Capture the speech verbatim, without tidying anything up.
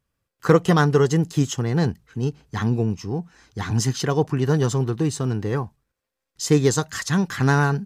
그렇게 만들어진 기촌에는 흔히 양공주, 양색시라고 불리던 여성들도 있었는데요. 세계에서 가장 가난한